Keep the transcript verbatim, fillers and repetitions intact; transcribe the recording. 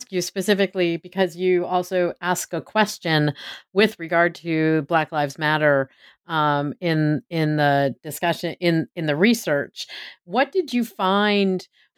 you specifically, because you also ask a question with regard to Black Lives Matter um, in in the discussion, in, in the research. What did you find